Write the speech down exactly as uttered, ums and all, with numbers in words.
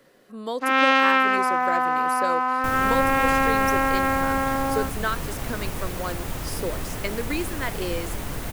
Multiple avenues of revenue, so multiple streams of income. So it's not just coming from one source. And the reason that is